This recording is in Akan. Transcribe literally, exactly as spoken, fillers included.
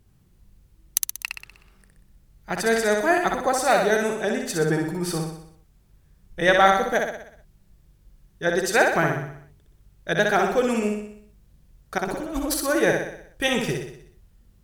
Akyerɛkyerɛ kwan akokɔsradeɛ no ani kyerɛ benkum so. Ɛyɛ baako pɛ. Yɛde kyerɛ kwan. Ɛda kanko no mu. Kanko no ahosuo yɛ pinki.